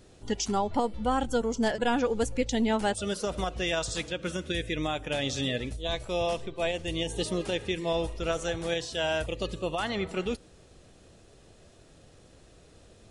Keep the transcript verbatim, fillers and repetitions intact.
To bardzo różne branże ubezpieczeniowe. Przemysław Matyjaszczyk, reprezentuję firmę Akra Engineering. Jako chyba jedyni jesteśmy tutaj firmą, która zajmuje się prototypowaniem i produkcją.